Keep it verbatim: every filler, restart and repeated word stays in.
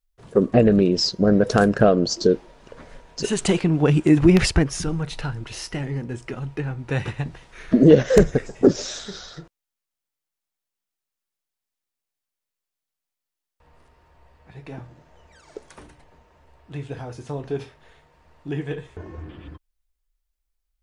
from enemies when the time comes to... to... This has taken way... We have spent so much time just staring at this goddamn bed. Yeah. Where'd it go? Leave the house, it's haunted. Leave it.